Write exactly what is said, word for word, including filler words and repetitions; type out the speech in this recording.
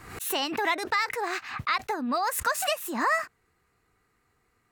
セントラルパークはあともう少しですよ。